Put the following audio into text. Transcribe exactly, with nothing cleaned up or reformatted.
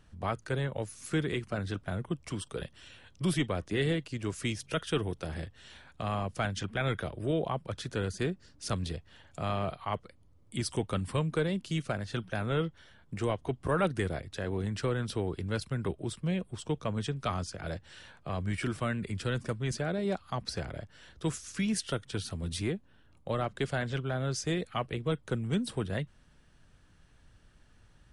बात करें और फिर एक फाइनेंशियल प्लानर को चूज करें। दूसरी बात यह है कि जो फी स्ट्रक्चर होता है फाइनेंशियल प्लानर का, वो आप अच्छी तरह से समझें। आप इसको कंफर्म करें कि फाइनेंशियल प्लानर जो आपको प्रोडक्ट दे रहा है, चाहे वो इंश्योरेंस हो, इन्वेस्टमेंट हो, उसमें उसको कमीशन कहाँ से आ रहा है, म्यूचुअल फंड, इंश्योरेंस कंपनी से आ रहा है या आपसे आ रहा है। तो फी स्ट्रक्चर समझिए और आपके फाइनेंशियल प्लानर से आप एक बार कन्विंस हो जाएं